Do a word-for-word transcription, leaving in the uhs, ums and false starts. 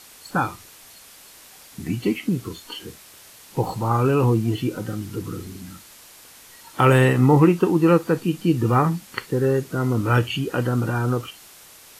Tak. Výtečný postřeh. Pochválil ho Jiří Adam z Dobrovína. Ale mohli to udělat taky ti dva, které tam mladší Adam ráno